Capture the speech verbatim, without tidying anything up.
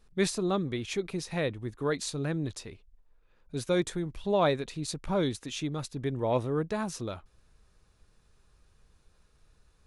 Mister Lumby shook his head with great solemnity, as though to imply that he supposed that she must have been rather a dazzler.